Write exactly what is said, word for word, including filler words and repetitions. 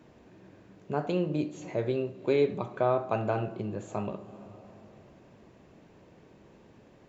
nothing beats having Kueh Bakar Pandan in the summer